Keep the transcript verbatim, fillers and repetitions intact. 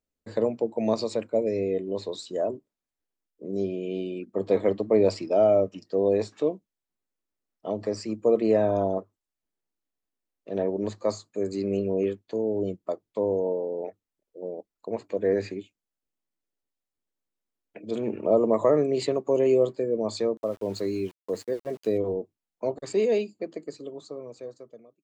Dejar un poco más acerca de lo social y proteger tu privacidad y todo esto, aunque sí podría en algunos casos pues disminuir tu impacto o, ¿cómo se podría decir? Pues, a lo mejor al inicio no podría ayudarte demasiado para conseguir pues gente o aunque sí hay gente que sí le gusta demasiado esta temática.